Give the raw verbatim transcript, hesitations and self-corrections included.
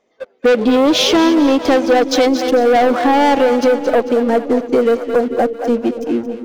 Radiation meters were changed to allow higher ranges of emergency response activities.